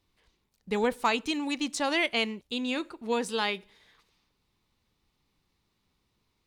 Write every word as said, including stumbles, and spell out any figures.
They were fighting with each other, and Inuk was like,